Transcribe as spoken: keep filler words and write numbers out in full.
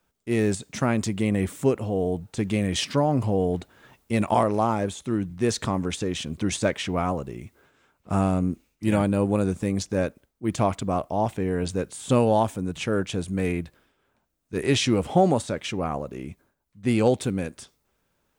is trying to gain a foothold, to gain a stronghold in our lives through this conversation, through sexuality. Um, you know, I know one of the things that we talked about off air is that so often the church has made the issue of homosexuality the ultimate